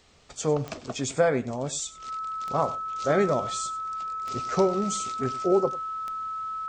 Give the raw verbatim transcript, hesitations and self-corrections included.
ton, which is very nice. Wow, very nice. It comes with all the